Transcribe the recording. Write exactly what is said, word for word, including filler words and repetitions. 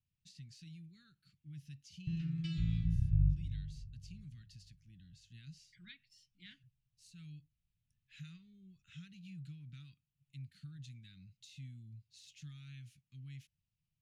Interesting. So you work with a team of leaders, a team of artistic leaders, yes? Correct. Yeah. So how how do you go about encouraging them to strive away from